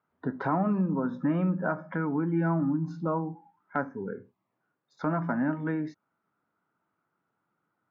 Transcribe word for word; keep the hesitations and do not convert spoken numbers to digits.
The town was named after William Winslow Hathaway, son of an early settler.